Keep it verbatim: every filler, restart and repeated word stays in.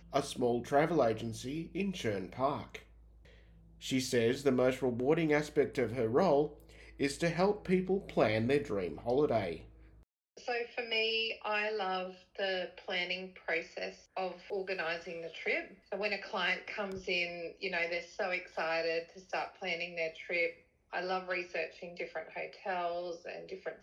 a small travel agency in Churn Park. She says the most rewarding aspect of her role is to help people plan their dream holiday. So for me, I love the planning process of organising the trip. So when a client comes in, you know, they're so excited to start planning their trip. I love researching different hotels and different